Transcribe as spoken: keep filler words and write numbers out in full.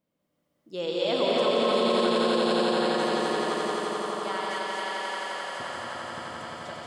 爺爺好鍾意